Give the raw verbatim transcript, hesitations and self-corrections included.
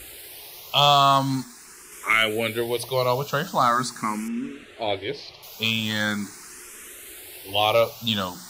Um, I wonder what's going on with Trey Flowers come August. And a lot of, you know,